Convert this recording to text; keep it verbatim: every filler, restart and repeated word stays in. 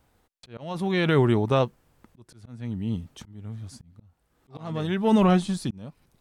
영화 소개를 우리 오답 노트 선생님이 준비를 해주셨으니까 그거 아, 한번 네. 일본어로 하실 수 있나요?